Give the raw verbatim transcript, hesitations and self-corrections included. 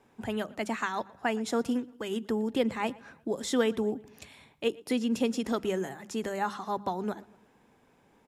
朋友大家好，欢迎收听唯读电台，我是唯读。诶，最近天气特别冷啊，记得要好好保暖。